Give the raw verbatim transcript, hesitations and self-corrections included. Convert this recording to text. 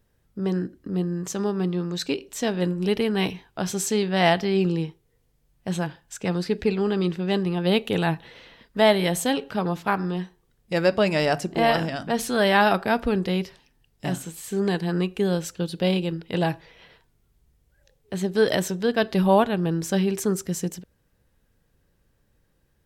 Men, men så må man jo måske til at vende lidt ind af, og så se, hvad er det egentlig, altså skal jeg måske pille nogle af mine forventninger væk, eller hvad er det, jeg selv kommer frem med? Ja, hvad bringer jeg til bordet ja, her? Hvad sidder jeg og gør på en date? Ja. Altså siden at han ikke gider at skrive tilbage igen, eller, altså jeg ved, altså jeg ved godt, det er hårdt, at man så hele tiden skal se tilbage.